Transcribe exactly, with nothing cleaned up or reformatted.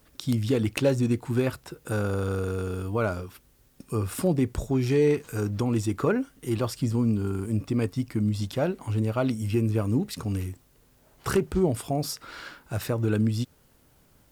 qui, via les classes de découverte, euh, voilà, euh, font des projets euh, dans les écoles. Et lorsqu'ils ont une, une thématique musicale, en général, ils viennent vers nous, puisqu'on est très peu en France à faire de la musique